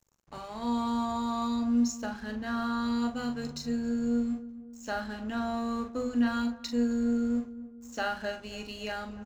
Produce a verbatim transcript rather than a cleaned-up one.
Om Sahana Bhavatu Sahano Bhunaktu Sahaviryam